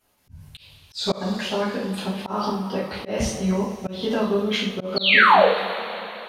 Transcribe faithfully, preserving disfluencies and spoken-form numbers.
Zur Anklage im Verfahren der quaestio war jeder römische Bürger befugt.